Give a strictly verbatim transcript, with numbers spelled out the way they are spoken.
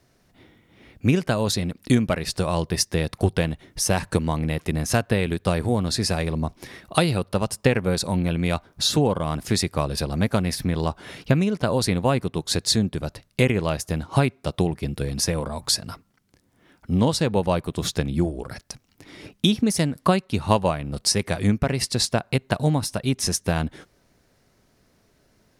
Miltä osin ympäristöaltisteet, kuten sähkömagneettinen säteily tai huono sisäilma, aiheuttavat terveysongelmia suoraan fysikaalisella mekanismilla ja miltä osin vaikutukset syntyvät erilaisten haittatulkintojen seurauksena? Nocebo-vaikutusten juuret. Ihmisen kaikki havainnot sekä ympäristöstä että omasta itsestään